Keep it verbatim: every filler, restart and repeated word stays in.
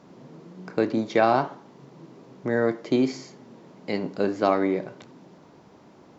Kadijah Myrtis and Azaria